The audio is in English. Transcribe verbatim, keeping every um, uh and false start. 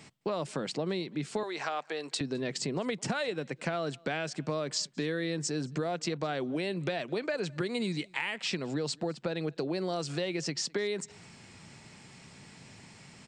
Well, first, let me, before we hop into the next team, let me tell you that the college basketball experience is brought to you by WynnBET. WynnBET is bringing you the action of real sports betting with the Wynn Las Vegas experience.